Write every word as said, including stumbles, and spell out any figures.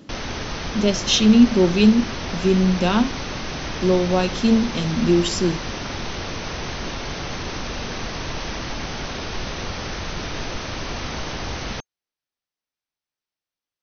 Dhershini Govin, Vrinda, Lo Wai Khin and Liu Si.